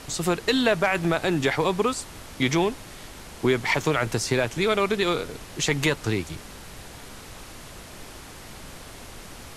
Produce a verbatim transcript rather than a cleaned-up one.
صفر الا بعد ما انجح وابرز يجون ويبحثون عن تسهيلات لي، وانا اوريدي شقيت طريقي.